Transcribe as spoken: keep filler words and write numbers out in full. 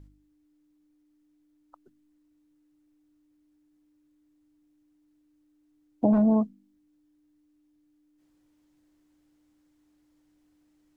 哦，